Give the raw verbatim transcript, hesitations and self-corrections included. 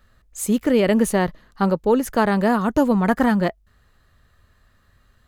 சீக்கிரம் இறங்கு சார், அங்க போலீஸ்காரங்க ஆட்டோவ மடக்குறாங்க.